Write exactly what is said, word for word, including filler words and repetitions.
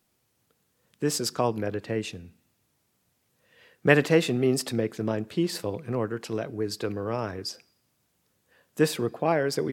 This is called meditation. Meditation means to make the mind peaceful in order to let wisdom arise. This requires that we